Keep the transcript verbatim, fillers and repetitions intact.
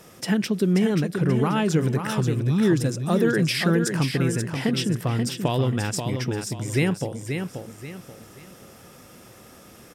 potential demand that could arise over the coming years as other insurance companies and pension funds follow MassMutual's example.